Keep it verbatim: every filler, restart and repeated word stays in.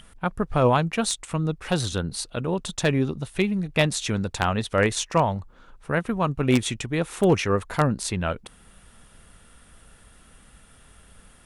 Apropos, I'm just from the President's, and ought to tell you that the feeling against you in the town is very strong, for everyone believes you to be a forger of currency note.